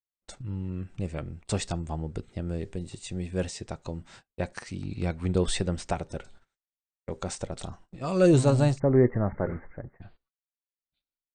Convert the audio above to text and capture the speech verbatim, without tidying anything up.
nie wiem, coś tam wam obetniemy i będziecie mieć wersję taką jak, jak Windows siedem Starter. Strata. Ale już hmm. zainstalujecie na starym sprzęcie.